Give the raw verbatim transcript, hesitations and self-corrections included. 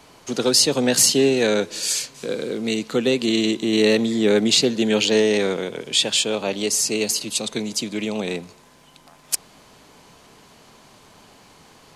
Je voudrais aussi remercier euh, euh, mes collègues et, et amis euh, Michel Desmurget, euh, chercheur à l'I S C, Institut de sciences cognitives de Lyon, et